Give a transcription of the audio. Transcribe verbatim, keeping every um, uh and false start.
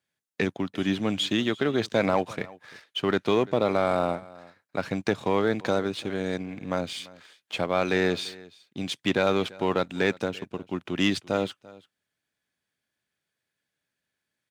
El culturismo en sí, yo creo que está en auge, sobre todo para la, la gente joven, cada vez se ven más chavales inspirados por atletas o por culturistas.